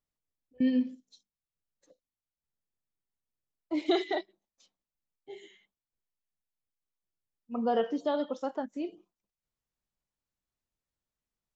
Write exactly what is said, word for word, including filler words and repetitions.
مم. ما جربتيش تاخدي كورسات تمثيل؟